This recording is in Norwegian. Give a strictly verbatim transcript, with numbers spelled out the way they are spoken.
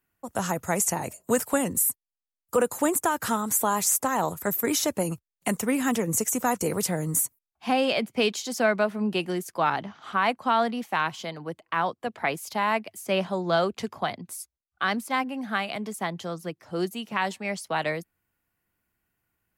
The high price tag with Quince. Go to quince.com slash style for free shipping and three sixty-five day returns. Hey, it's Paige DeSorbo from Giggly Squad. High quality fashion without the price tag. Say hello to Quince. I'm snagging high-end essentials like cozy cashmere sweaters,